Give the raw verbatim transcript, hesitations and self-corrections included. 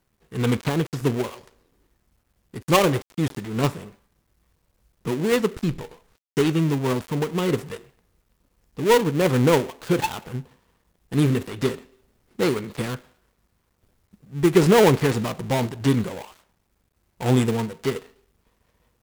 in the mechanics of the world. It's not an excuse to do nothing. But we're the people saving the world from what might have been. The world would never know what could happen, and even if they did, they wouldn't care. Because no one cares about the bomb that didn't go off. Only the one that did.